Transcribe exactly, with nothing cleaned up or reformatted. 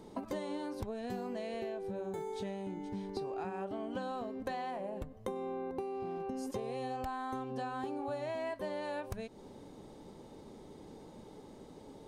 Things will never change, so I don't look back. Still I'm dying with every